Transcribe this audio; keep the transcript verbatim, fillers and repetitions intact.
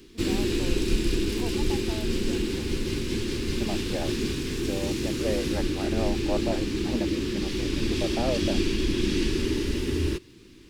¿Cómo pasaba el tiempo? Demasiado. Yo siempre recuerdo cosas, imagínate, que no pienso en tu pasado, o sea,